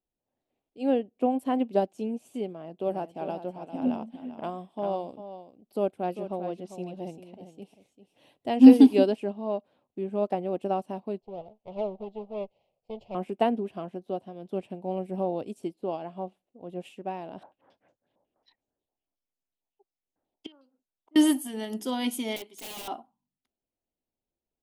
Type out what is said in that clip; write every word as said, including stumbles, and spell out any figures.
因为中餐就比较精细嘛，有多少调料多少调料，然后做出来之后我就心里会很开心。但是有的时候比如说感觉我这道菜会做了，然后我会就会先尝试单独尝试做，他们做成功了之后我一起做，然后我就失败了。就是只能做一些比较